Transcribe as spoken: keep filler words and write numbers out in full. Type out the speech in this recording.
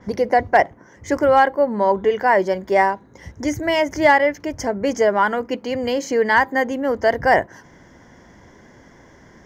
नदी के तट पर शुक्रवार को मॉक ड्रिल का आयोजन किया, जिसमें एस डी आर एफ के छब्बीस जवानों की टीम ने शिवनाथ नदी में उतरकर